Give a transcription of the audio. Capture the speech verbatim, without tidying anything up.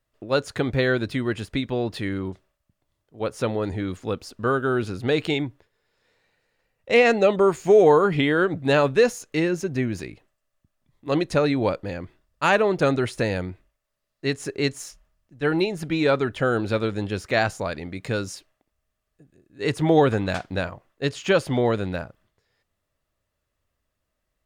let's compare the two richest people to what someone who flips burgers is making. And number four here. Now, this is a doozy. Let me tell you what, man. I don't understand. It's, it's, there needs to be other terms other than just gaslighting, because it's more than that now. It's just more than that.